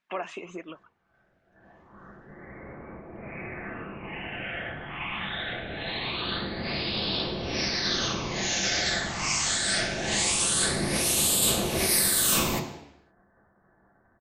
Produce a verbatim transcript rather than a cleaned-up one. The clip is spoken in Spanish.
por así decirlo.